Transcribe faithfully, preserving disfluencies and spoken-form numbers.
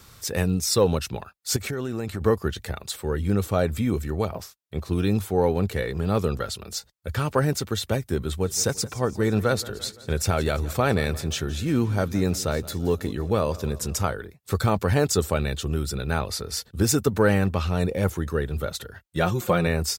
and so much more. Securely link your brokerage accounts for a unified view of your wealth, including four oh one k and other investments. A comprehensive perspective is what sets apart great investors, and it's how Yahoo Finance ensures you have the insight to look at your wealth in its entirety. For comprehensive financial news and analysis, visit the brand behind every great investor, yahoo finance